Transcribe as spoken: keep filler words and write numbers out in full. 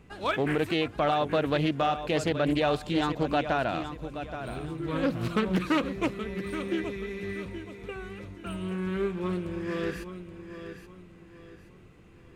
उम्र के एक पड़ाव पर वही बाप कैसे बन गया उसकी आंखों का तारा।